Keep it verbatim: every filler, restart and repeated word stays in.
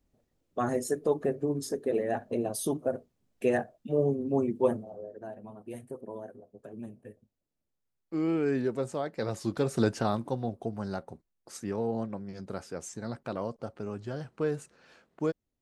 más ese toque dulce que le da el azúcar, queda muy, muy bueno, de verdad, hermano. Tienes que probarla totalmente. Uy, yo pensaba que el azúcar se le echaban como, como en la cocción o mientras se hacían las caraotas, pero ya después